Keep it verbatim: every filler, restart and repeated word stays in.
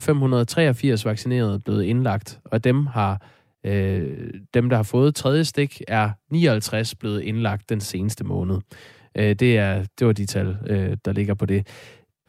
fem hundrede treogfirs vaccinerede blevet indlagt, og dem har øh, dem, der har fået tredje stik, er nioghalvtreds blevet indlagt den seneste måned. Øh, det, er, det var de tal, øh, der ligger på det.